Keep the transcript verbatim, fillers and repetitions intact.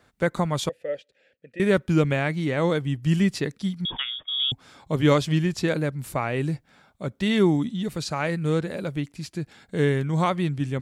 Hvad kommer så først? Men det, der bider mærke i, er jo, at vi er villige til at give dem, og vi er også villige til at lade dem fejle. Og det er jo i og for sig noget af det allervigtigste. Øh, nu har vi en William